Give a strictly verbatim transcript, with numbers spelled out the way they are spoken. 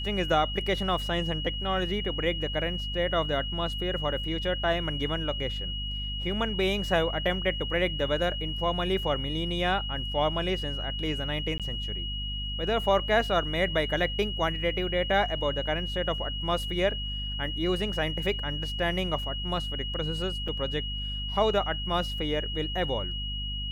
is the application of science and technology to predict the current state of the atmosphere for a future time and given location. Human beings have attempted to predict the weather informally for millennia and formally since at least the nineteenth century. Weather forecasts are made by collecting quantitative data about the current state of atmosphere and using scientific understanding of atmospheric processes to project how the atmosphere will evolve.